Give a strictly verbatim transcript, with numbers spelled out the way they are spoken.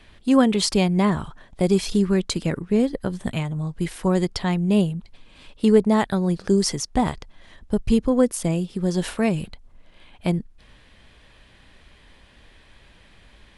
You understand now that if he were to get rid of the animal before the time named, he would not only lose his bet, but people would say he was afraid. And